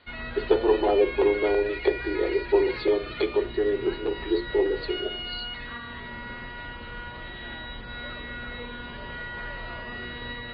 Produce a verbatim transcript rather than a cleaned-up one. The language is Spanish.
Está formado por una única entidad de población que contiene los núcleos poblacionales.